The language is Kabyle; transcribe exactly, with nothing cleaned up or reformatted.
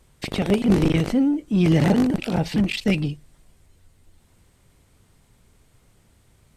Fkeɣ imedyaten yelhan ɣef wanect-agi.